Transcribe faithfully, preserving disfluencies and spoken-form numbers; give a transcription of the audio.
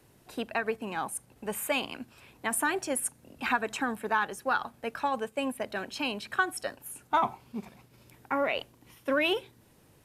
keep everything else the same. Now, scientists have a term for that as well. They call the things that don't change constants. Oh, okay. All right, three,